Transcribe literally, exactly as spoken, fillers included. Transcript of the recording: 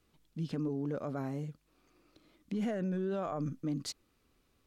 vi kan måle og veje. Vi havde møder om mentale